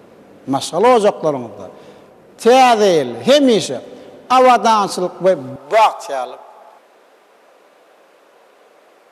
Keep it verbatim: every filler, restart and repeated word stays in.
Maşalacaklarınızda. Teyze değil, hemişe avadançılık ve bak çağılıp